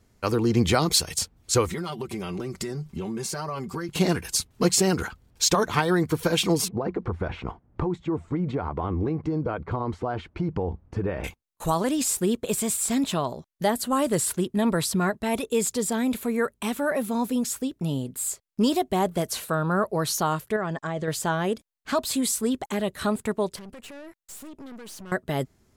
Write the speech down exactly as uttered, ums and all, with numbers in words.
other leading job sites. So if you're not looking on LinkedIn, you'll miss out on great candidates like Sandra. Start hiring professionals like a professional. Post your free job on linkedin dot com slash people today. Quality sleep is essential. That's why the Sleep Number Smart Bed is designed for your ever-evolving sleep needs. Need a bed that's firmer or softer on either side? Helps you sleep at a comfortable temperature? Sleep Number Smart Bed.